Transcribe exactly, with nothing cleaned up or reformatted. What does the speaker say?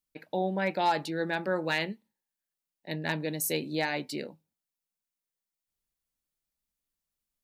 like, oh my God, do you remember when? And I'm going to say, yeah, I do.